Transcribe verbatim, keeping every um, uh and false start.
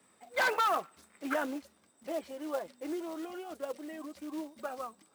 Yàgbọ́ ìyá mi bẹ́ẹ̀ ṣe rí wa èmi ní olórí ọ̀dọ́ abúlé irú irú bàbá